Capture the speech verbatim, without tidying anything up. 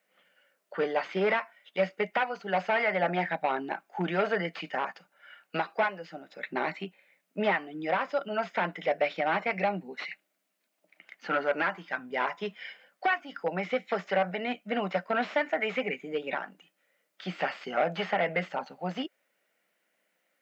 Quella sera li aspettavo sulla soglia della mia capanna, curioso ed eccitato, ma quando sono tornati mi hanno ignorato nonostante li abbia chiamati a gran voce. Sono tornati cambiati, quasi come se fossero avven- venuti a conoscenza dei segreti dei grandi. Chissà se oggi sarebbe stato così.